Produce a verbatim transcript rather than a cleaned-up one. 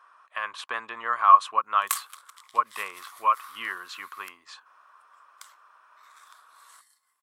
and spend in your house what nights, what days, what years you please.